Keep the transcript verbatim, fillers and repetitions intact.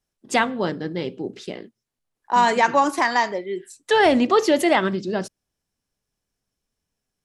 姜文的那部片啊，阳光灿烂的日子。对，你不觉得这两个女主角